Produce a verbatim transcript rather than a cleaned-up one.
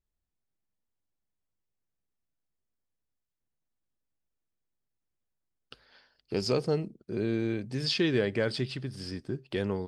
Ya zaten e, dizi şeydi, yani gerçekçi bir diziydi genel